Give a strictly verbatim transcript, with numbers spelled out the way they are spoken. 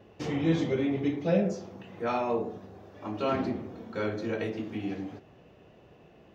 A few years, you got any big plans? Yeah, I'll, I'm trying to go to the A T P and